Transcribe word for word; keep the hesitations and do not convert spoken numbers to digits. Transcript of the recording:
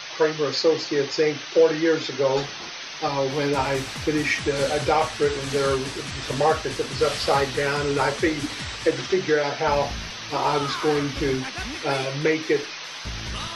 Kramer Associates, Incorporated forty years ago uh, when I finished uh, a doctorate, and there was a market that was upside down, and I had to figure out how uh, I was going to uh, make it